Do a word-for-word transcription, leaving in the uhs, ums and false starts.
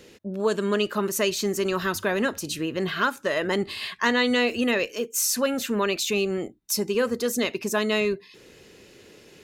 were the money conversations in your house growing up? Did you even have them? And and I know, you know, it, it swings from one extreme to the other, doesn't it? Because I know